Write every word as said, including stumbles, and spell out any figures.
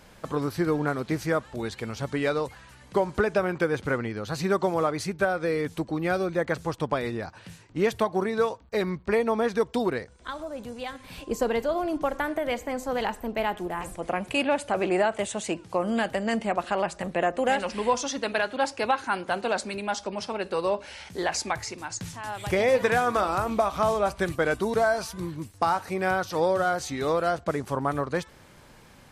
Ha producido una noticia pues que nos ha pillado completamente desprevenidos. Ha sido como la visita de tu cuñado el día que has puesto paella. Y esto ha ocurrido en pleno mes de octubre. Algo de lluvia y sobre todo un importante descenso de las temperaturas. Tiempo tranquilo, estabilidad, eso sí, con una tendencia a bajar las temperaturas. Menos nubosos y temperaturas que bajan tanto las mínimas como sobre todo las máximas. ¡Qué drama! Han bajado las temperaturas, páginas, horas y horas para informarnos de esto.